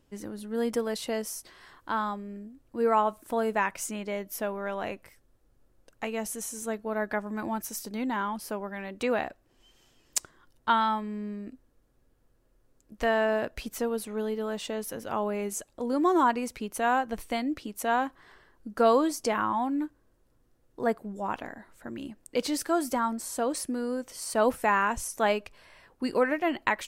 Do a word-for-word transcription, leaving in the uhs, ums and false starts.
It was really delicious. Um, we were all fully vaccinated, so we were like, I guess this is like what our government wants us to do now, so we're going to do it. Um, the pizza was really delicious, as always. Lou Malnati's pizza, the thin pizza, goes down like water for me. It just goes down so smooth, so fast. Like, we ordered an extra